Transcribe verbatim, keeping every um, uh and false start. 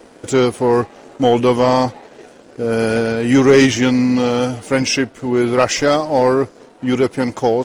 For Moldova, uh, Eurasian uh, friendship with Russia or European cause.